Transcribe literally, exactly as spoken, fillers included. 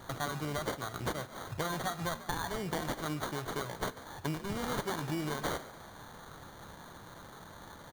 That's how to do it up now. So, we're going to talk about adding density to a field. And the easiest way to do this